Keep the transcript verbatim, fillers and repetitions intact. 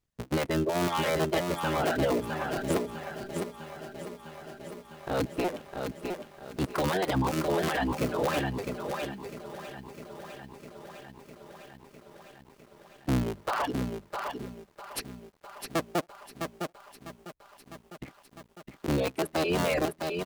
Le tengo una de que estamos hablando. Ok, ok. ¿Y cómo le llamamos? ¿Cómo vuelan? Que no vuelan, que no vuelan, que no vuelan, que no vuelan, que no vuelan. Pal, pal, pal. Y hay que estar ahí, negro, está ahí.